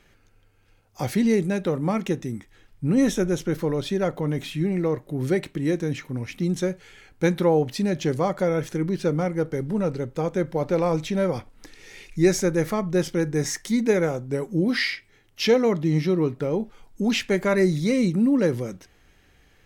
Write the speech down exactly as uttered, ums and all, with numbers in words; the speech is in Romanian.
Affiliate Network Marketing nu este despre folosirea conexiunilor cu vechi prieteni și cunoștințe pentru a obține ceva care ar fi trebuit să meargă pe bună dreptate, poate la altcineva. Este de fapt despre deschiderea de uși celor din jurul tău, uși pe care ei nu le văd.